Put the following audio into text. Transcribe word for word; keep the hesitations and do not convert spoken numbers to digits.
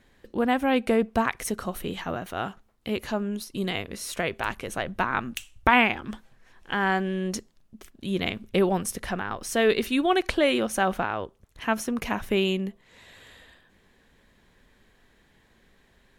Whenever I go back to coffee, however, it comes, you know, straight back. It's like bam, bam. And, you know, it wants to come out. So if you want to clear yourself out, have some caffeine.